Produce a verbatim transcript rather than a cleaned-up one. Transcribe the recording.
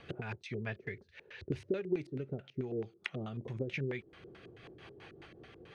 at your metrics. The third way to look at your um, conversion rate